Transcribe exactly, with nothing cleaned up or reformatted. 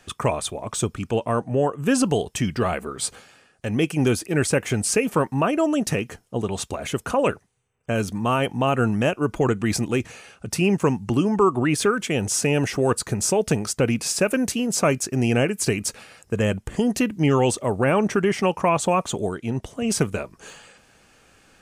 crosswalks so people are more visible to drivers. And making those intersections safer might only take a little splash of color. As My Modern Met reported recently, a team from Bloomberg Research and Sam Schwartz Consulting studied seventeen sites in the United States that had painted murals around traditional crosswalks or in place of them.